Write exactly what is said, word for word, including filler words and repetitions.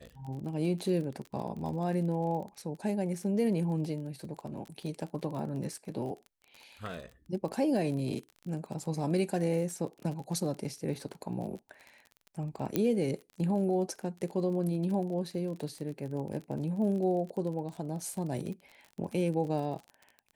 なんか YouTube とか、まあ、周りの、そう、海外に住んでる日本人の人とかの聞いたことがあるんですけど、はい。やっぱ海外になんかそうそうアメリカでそなんか子育てしてる人とかもなんか家で日本語を使って子供に日本語を教えようとしてるけどやっぱ日本語を子供が話さないもう英語が